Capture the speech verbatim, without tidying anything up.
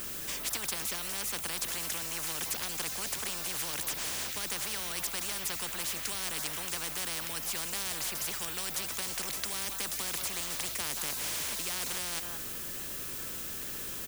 Știu ce înseamnă să treci printr-un divorț. Am trecut prin divorț. Poate fi o experiență copleșitoare din punct de vedere emoțional și psihologic pentru toate părțile implicate. Iar